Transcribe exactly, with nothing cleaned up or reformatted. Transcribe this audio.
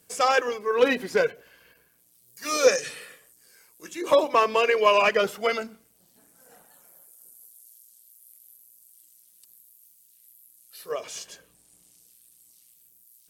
sighed with relief. He said, good. Would you hold my money while I go swimming? Trust.